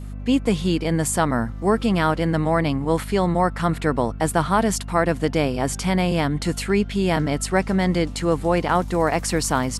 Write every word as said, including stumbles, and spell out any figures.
Beat the heat in the summer. Working out in the morning will feel more comfortable, as the hottest part of the day is ten A M to three P M It's recommended to avoid outdoor exercise